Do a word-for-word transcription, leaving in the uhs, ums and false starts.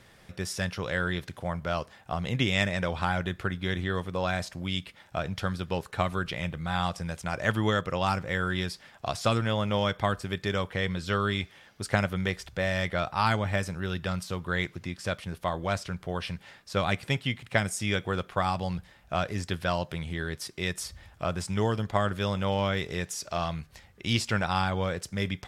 this central area of the Corn Belt. Um, Indiana and Ohio did pretty good here over the last week uh, in terms of both coverage and amounts, and that's not everywhere, but a lot of areas. Uh, Southern Illinois, parts of it did okay. Missouri was kind of a mixed bag. Uh, Iowa hasn't really done so great with the exception of the far western portion. So I think you could kind of see like where the problem uh, is developing here. It's it's uh, this northern part of Illinois. It's um, eastern Iowa. It's maybe